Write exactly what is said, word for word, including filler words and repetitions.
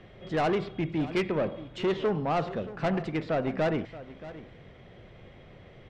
चालीस PP kit व छह सौ मास्क खंड चिकित्सा अधिकारी